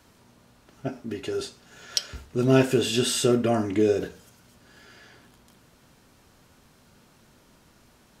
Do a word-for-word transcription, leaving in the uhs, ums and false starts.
because the knife is just so darn good.